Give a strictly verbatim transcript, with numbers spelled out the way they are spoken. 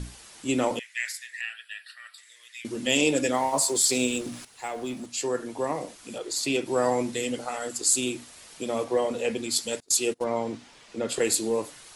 you know, invested in having that continuity remain, and then also seeing how we've matured and grown. You know, to see a grown Damon Hines, to see, you know, a grown Ebony Smith, to see a grown, you know, Tracy Wolf.